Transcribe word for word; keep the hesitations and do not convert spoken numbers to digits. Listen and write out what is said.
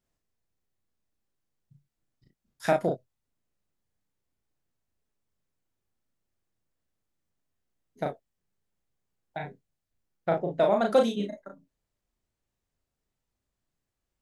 ครับผมครับอ่าครับผมแต่ว่ามันก็ดีนะครับ